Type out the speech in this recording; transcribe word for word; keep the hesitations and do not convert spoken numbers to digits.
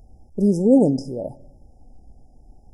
But he's ruined here.